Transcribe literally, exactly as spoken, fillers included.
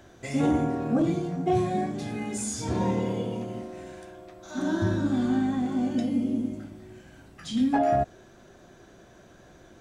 And we better say I do.